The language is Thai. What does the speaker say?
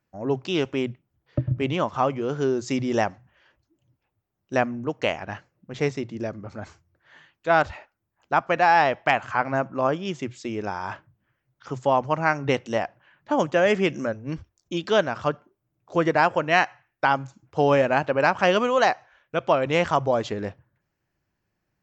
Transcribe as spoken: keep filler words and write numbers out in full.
ของลูกี้ปีปีนี้ของเขาอยู่ก็คือ ซี ดี RAM แรมลูกแก่นะไม่ใช่ ซี ดี RAM แบบนั้นก็รับไปได้แปดครั้งนะครับหนึ่งร้อยยี่สิบสี่หลาคือฟอร์มค่อนข้างเด็ดแหละถ้าผมจะไม่ผิดเหมือนอีเกิลอ่ะเขาควรจะดับคนเนี้ยตามโพยอ่ะนะแต่ไปดับใครก็ไม่รู้แหละแล้วปล่อยอันนี้ให้คาวบอยเฉยเลย